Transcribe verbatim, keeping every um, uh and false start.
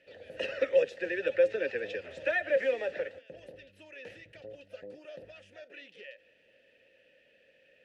Hoćete li vi da prestanete večeras? Šta je bre bilo, mater?